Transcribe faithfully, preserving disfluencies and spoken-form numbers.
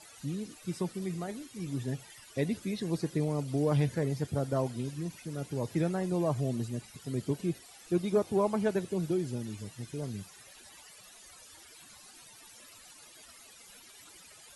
que, que são filmes mais antigos, né? É difícil você ter uma boa referência para dar alguém de um filme atual. Tirando a Enola Holmes, né? Que tu comentou que, eu digo atual, mas já deve ter uns dois anos, já, tranquilamente.